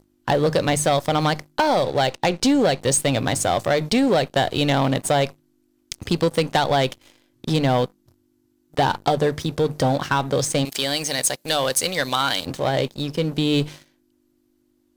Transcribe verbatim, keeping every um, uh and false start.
I look at myself and I'm like, oh, like I do like this thing of myself, or I do like that, you know, and it's like, people think that like, you know, that other people don't have those same feelings. And it's like, no, it's in your mind. Like you can be